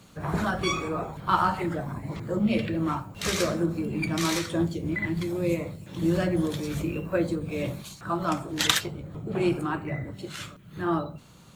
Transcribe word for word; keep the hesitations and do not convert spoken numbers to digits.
ဒါမှသိပြီးတော့အားအားထုတ်ကြပါမယ်။သုံးနှစ်အတွင်းမှာတော်တော်အလုပ်ပြုပြီးဒါမှလည်းကျွမ်းကျင်နေအန်တီတို့ရဲ့မျိုးသားဒီမိုကရေစီအဖွဲ့ချုပ်ရဲ့ခေါင်းဆောင်တူဖြစ်တယ်။ဥပဒေသမားတရားလည်းဖြစ်တယ်။နောက်